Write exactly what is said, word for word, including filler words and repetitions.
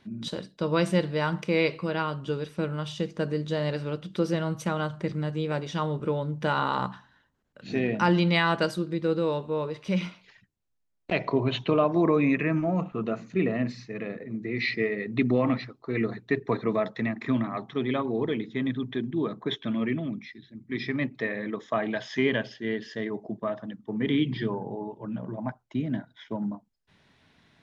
Certo, poi serve anche coraggio per fare una scelta del genere, soprattutto se non si ha un'alternativa, diciamo, pronta, mm, Sì. allineata subito dopo, perché Ecco, questo lavoro in remoto da freelancer invece di buono c'è quello che te puoi trovartene anche un altro di lavoro e li tieni tutti e due, a questo non rinunci, semplicemente lo fai la sera se sei occupata nel pomeriggio o, o la mattina, insomma.